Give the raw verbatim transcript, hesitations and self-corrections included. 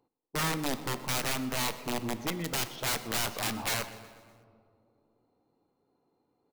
او نیکوکاران را پیروزی می‌بخشد و از آنها